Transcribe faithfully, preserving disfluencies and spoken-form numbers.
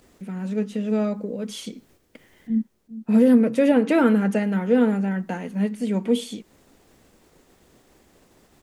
方它是个其实是个国企，嗯然后就想就想就让他在那儿，就让他在那儿待着，他自己又不喜